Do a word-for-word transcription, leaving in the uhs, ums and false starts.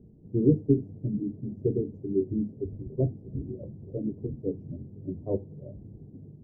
Heuristics can be considered to reduce the complexity of clinical judgment in healthcare.